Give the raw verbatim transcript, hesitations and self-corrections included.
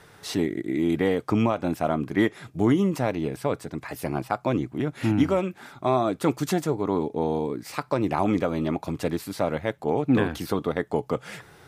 실에 근무하던 사람들이 모인 자리에서 어쨌든 발생한 사건이고요. 음. 이건 어, 좀 구체적으로 어, 사건이 나옵니다. 왜냐하면 검찰이 수사를 했고 또 네. 기소도 했고 그